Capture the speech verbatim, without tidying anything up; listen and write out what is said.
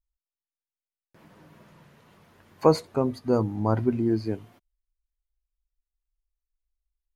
First comes the Marvellousian.